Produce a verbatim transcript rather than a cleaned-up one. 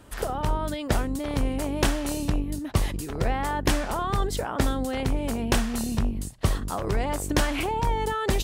calling our name. You wrap your arms round my waist. I'll rest my head on your